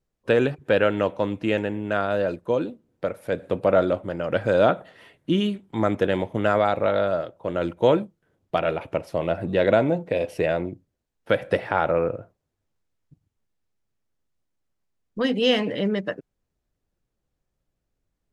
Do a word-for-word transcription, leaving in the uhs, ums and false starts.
cócteles, pero no contienen nada de alcohol, perfecto para los menores de edad. Y mantenemos una barra con alcohol para las personas ya grandes que desean festejar. Muy bien, eh, me,